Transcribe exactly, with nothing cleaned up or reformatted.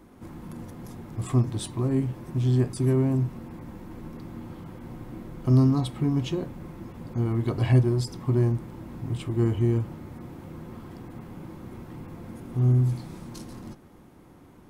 a front display which is yet to go in, and then that's pretty much it. Uh, we've got the headers to put in, which will go here, and